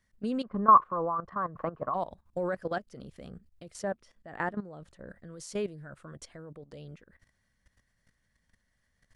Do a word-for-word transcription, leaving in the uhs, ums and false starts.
Mimi could not for a long time think at all, or recollect anything, except that Adam loved her and was saving her from a terrible danger.